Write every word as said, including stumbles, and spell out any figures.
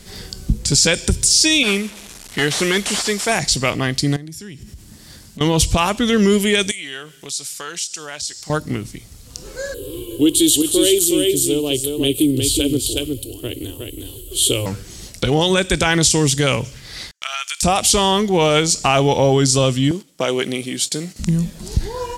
To set the scene, here's some interesting facts about nineteen ninety-three. The most popular movie of the year was the first Jurassic Park movie. Which is Which crazy because they're like they're making, like making the seventh, seventh one right now. Right now. So they won't let the dinosaurs go. Uh, the top song was "I Will Always Love You" by Whitney Houston. Yeah.